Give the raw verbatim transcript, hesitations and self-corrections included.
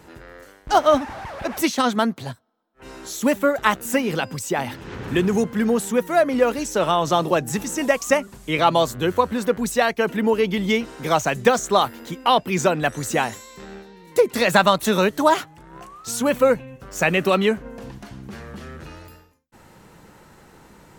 Oh oh! Un petit changement de plan. Swiffer attire la poussière. Le nouveau plumeau Swiffer amélioré se rend aux endroits difficiles d'accès et ramasse deux fois plus de poussière qu'un plumeau régulier grâce à Dust Lock qui emprisonne la poussière. T'es très aventureux, toi? Swiffer, ça nettoie mieux.